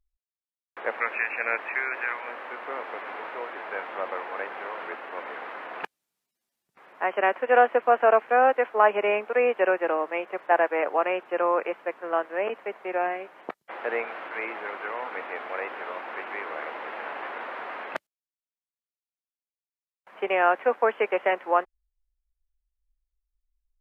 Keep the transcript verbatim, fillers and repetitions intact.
Pronunciation two zero one two two, approach distance level one eight zero with Romeo. National two zero Super Solo approach, fly heading three zero zero, maintain Darabe one eight zero, expect runway twenty right. Heading three zero zero, maintain one eight zero, twenty right. Senior two four six, descent one.